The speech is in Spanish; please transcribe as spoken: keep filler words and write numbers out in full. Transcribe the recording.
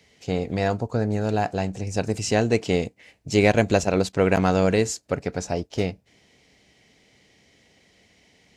que me da un poco de miedo la, la inteligencia artificial de que llegue a reemplazar a los programadores, porque pues hay que